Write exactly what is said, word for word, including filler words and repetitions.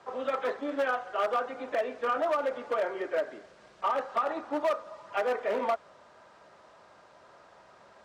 मौजूदा कश्मीर में आजादी की तहरीक चलाने वाले की कोई अहमियत रहती। आज सारी कुव्वत अगर कहीं